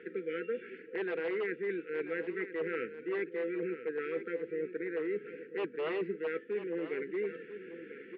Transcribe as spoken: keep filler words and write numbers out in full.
ਤੋਂ ਬਾਅਦ ਇਹ ਲੜਾਈ ਅਸੀਂ ਮੈਂ ਜਿਵੇਂ ਕਿਹਾ ਵੀ ਇਹ ਕੇਵਲ ਹੁਣ ਪੰਜਾਬ ਤੱਕ ਸੀਮਿਤ ਨਹੀਂ ਰਹੀ, ਇਹ ਦੇਸ਼ ਵਿਆਪੀ ਮੁਹਿੰਮ ਬਣ ਗਈ।